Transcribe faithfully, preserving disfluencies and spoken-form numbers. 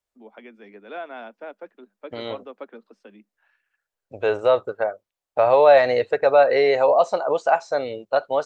وحاجات زي كده. لا انا فا- فاكر فاكر الحوار مم. ده، فاكر القصه دي. بالظبط فعلا. فهو يعني الفكره بقى ايه، هو اصلا بص احسن ثلاث مواسم